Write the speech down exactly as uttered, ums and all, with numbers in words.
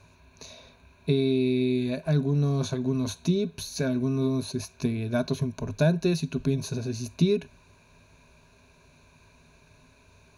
eh, algunos, algunos tips, algunos este, datos importantes si tú piensas asistir.